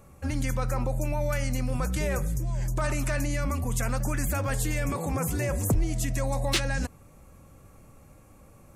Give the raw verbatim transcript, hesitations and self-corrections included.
Ningi bakambo kumwa waini mu makevu palinkani ya mangucha na kulisa bachie makuma slave snitch te wakongalana